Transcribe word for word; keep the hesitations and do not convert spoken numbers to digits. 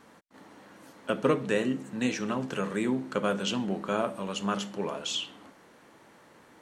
A prop d'ell neix un altre riu que va desembocar a les mars polars.